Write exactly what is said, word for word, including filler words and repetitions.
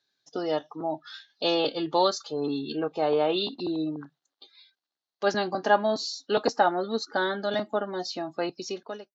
estudiar como eh, el bosque y lo que hay ahí y pues no encontramos lo que estábamos buscando, la información fue difícil colectar.